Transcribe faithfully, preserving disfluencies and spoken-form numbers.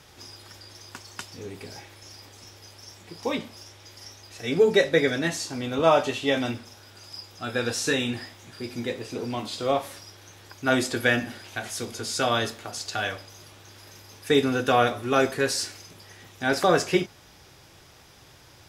There we go. Good boy. So he will get bigger than this. I mean, the largest Yemen I've ever seen, if we can get this little monster off, nose to vent, that sort of size plus tail. Feed on the diet of locusts. Now as far as keep